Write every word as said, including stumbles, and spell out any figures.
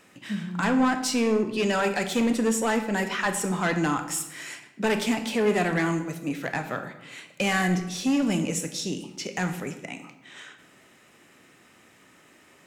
Mm-hmm. I want to, you know, I, I came into this life and I've had some hard knocks, but I can't carry that around with me forever. And healing is the key to everything.